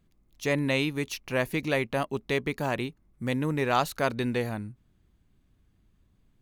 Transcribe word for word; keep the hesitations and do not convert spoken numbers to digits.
ਚੇਨਈ ਵਿੱਚ ਟ੍ਰੈਫਿਕ ਲਾਈਟਾਂ ਉੱਤੇ ਭਿਖਾਰੀ ਮੈਨੂੰ ਨਿਰਾਸ ਕਰ ਦਿੰਦੇ ਹਨ।